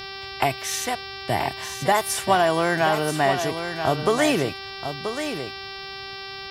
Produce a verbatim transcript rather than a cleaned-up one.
Accept that. That's what I learned out of the magic of believing. Of believing.